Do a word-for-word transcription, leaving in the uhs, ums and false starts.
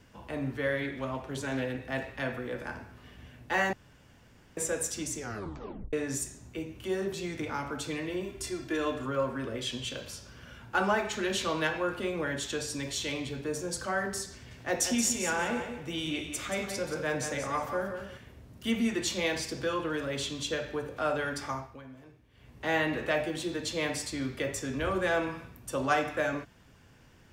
and very well presented at every event. And what sets T C R is it gives you the opportunity to build real relationships. Unlike traditional networking where it's just an exchange of business cards, at T C I, the types of events they offer give you the chance to build a relationship with other top women. And that gives you the chance to get to know them, to like them,